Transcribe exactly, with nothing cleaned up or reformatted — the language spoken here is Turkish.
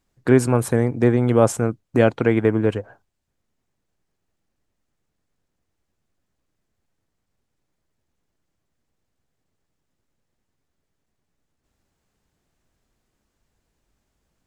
Griezmann senin dediğin gibi aslında diğer tura gidebilir ya.